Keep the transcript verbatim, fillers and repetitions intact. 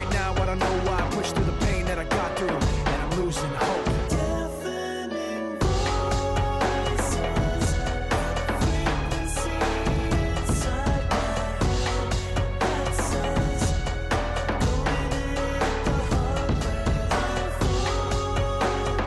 Now I don't know why I push through the pain that I got through, and I'm losing hope. Deafening voices, frequency inside my head that says, going it the hard way.